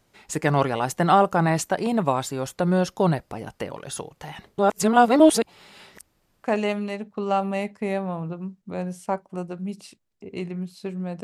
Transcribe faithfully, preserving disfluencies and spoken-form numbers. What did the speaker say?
sekä norjalaisten alkaneesta invaasiosta myös konepajateollisuuteen. Kalemleri kullanmaya kıyamadım. Böyle sakladım. Hiç elimi sürmedim.